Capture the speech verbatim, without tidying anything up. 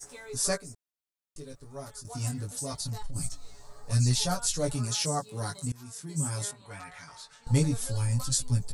The second hit at the rocks at the end of Flotsam Point, and the shot striking a sharp rock nearly three miles from Granite House made it fly into splinters.